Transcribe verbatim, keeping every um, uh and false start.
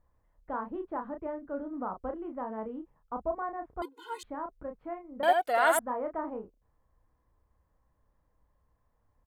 काही चाहत्यांकडून वापरली जाणारी अपमानास्पद भाषा प्रचंड त्रासदायक आहे.